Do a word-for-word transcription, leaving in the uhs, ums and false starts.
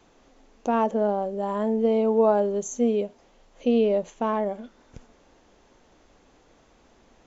But then they would see his father.